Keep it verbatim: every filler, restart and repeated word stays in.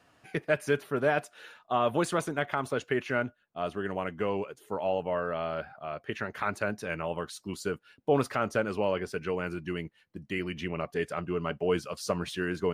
that's it for that. Uh, voice wrestling dot com slash Patreon. Uh, as we're going to want to go for all of our uh, uh, Patreon content and all of our exclusive bonus content as well. Like I said, Joe Lanza doing the daily G one updates. I'm doing my Boys of Summer series going